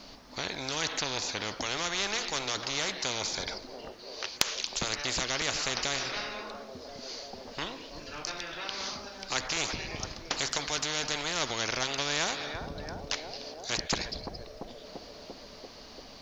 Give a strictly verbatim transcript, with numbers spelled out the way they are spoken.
¿Vale? No es todo cero. El problema viene cuando aquí hay todo cero. O sea, aquí sacaría z. ¿Mm? Aquí es compatible determinado porque el rango de A es tres.